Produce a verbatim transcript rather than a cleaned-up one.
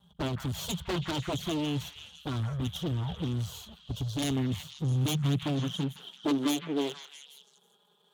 Uh, it's a six-page retro series, uh, which uh, is which examines late night television, the late night